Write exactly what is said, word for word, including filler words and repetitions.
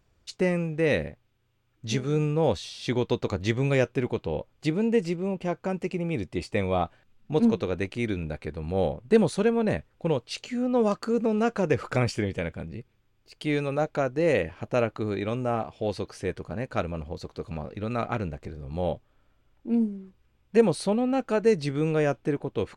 視点で自分の仕事とか自分がやってることを自分で自分を客観的に見るっていう視点は持つことができるんだけども、うん、でもそれもねこの地球の枠の中で俯瞰してるみたいな感じ。地球の中で働くいろんな法則性とかねカルマの法則とかもいろんなあるんだけれども、うん、でもその中で自分がやってることを俯